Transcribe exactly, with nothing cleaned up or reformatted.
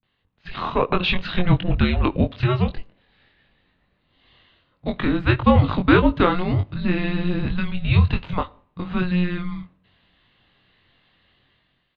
אנשים צריכים להיות מודעים לאופציה הזאת. אוקיי, זה כבר מחבר אותנו למיניות עצמה. אבל